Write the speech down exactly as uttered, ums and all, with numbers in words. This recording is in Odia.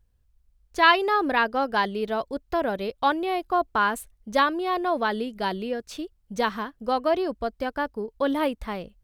ଚାଇନା ମ୍ରାଗ ଗାଲିର ଉତ୍ତରରେ ଅନ୍ୟ ଏକ ପାସ୍ ଜାମିଆନୱାଲି ଗାଲି ଅଛି, ଯାହା ଗଗରୀ ଉପତ୍ୟକାକୁ ଓହ୍ଲାଇଥାଏ ।